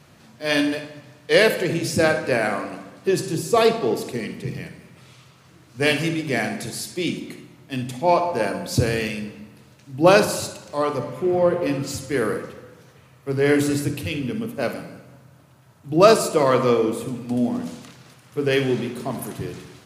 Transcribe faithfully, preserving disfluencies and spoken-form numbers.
And after he sat down, his disciples came to him. Then he began to speak and taught them, saying, "Blessed are the poor in spirit, for theirs is the kingdom of heaven. Blessed are those who mourn, for they will be comforted.